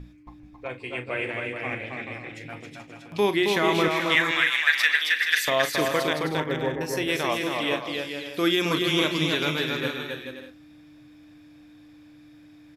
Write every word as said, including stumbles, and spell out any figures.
ताकि ये बाहर आए खाने कुछ ना कुछ हो गई शाम और सात से ऊपर से ये रात होती है तो ये मुर्गी अपनी जगह पे